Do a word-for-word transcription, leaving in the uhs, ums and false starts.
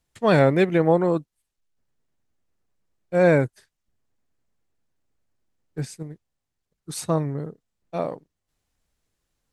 Ama ya ne bileyim onu, evet, kesinlikle sanmıyorum. Ya,